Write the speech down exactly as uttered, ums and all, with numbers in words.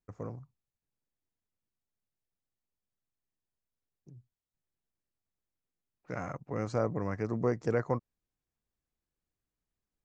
Reforma. Claro, pues, o sea, por más que tú puedas- quieras con...